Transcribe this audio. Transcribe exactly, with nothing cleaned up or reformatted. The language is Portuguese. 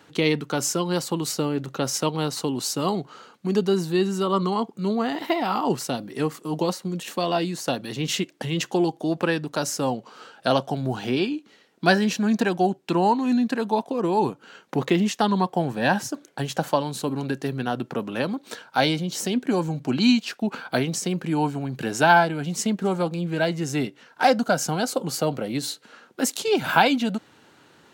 que a educação é a solução, a educação é a solução, muitas das vezes ela não, não é real, sabe? Eu, eu gosto muito de falar isso, sabe? A gente, a gente colocou para a educação ela como rei, mas a gente não entregou o trono e não entregou a coroa. Porque a gente está numa conversa, a gente está falando sobre um determinado problema, aí a gente sempre ouve um político, a gente sempre ouve um empresário, a gente sempre ouve alguém virar e dizer: a educação é a solução para isso. Mas que raio de educação?